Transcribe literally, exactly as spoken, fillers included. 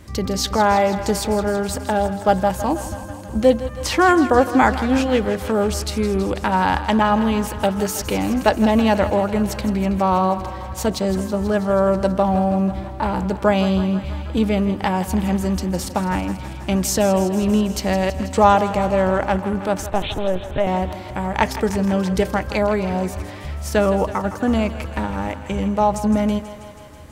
to describe disorders of blood vessels. The term birthmark usually refers to uh, anomalies of the skin, but many other organs can be involved, such as the liver, the bone, uh, the brain, even uh, sometimes into the spine. And so we need to draw together a group of specialists that are experts in those different areas. So our clinic uh, involves many